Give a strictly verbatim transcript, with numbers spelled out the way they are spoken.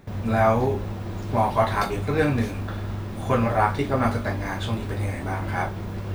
แล้วหมอขอถามอีกเรื่องหนึ่งคนรักที่กำลังจะแต่งงานช่วงนี้เป็นยังไงบ้างครับ